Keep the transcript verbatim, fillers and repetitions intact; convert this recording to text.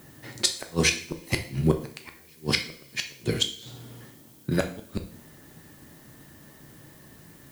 to fellowship with him with the casual shrug of shoulders. That